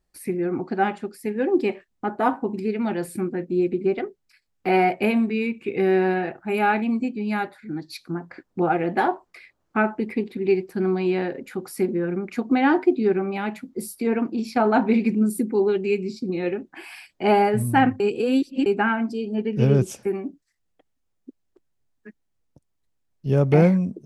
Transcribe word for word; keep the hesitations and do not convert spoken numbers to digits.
seviyorum. O kadar çok seviyorum ki hatta hobilerim arasında diyebilirim. Ee, en büyük e, hayalim de dünya turuna çıkmak bu arada. Farklı kültürleri tanımayı çok seviyorum. Çok merak ediyorum ya, çok istiyorum. İnşallah bir gün nasip olur diye düşünüyorum. Ee, sen Hmm. e, e, daha önce nerelere Evet. gittin? Ya E, ben